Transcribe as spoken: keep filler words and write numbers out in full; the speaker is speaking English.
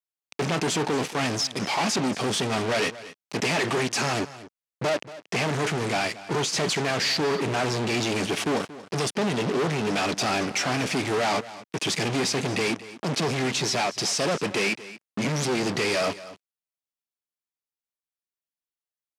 if not their circle of friends, and possibly posting on Reddit that they had a great time, but they haven't heard from the guy, or his texts are now short and not as engaging as before. And they'll spend an inordinate amount of time trying to figure out if there's going to be a second date until he reaches out to set up a date, usually the day of.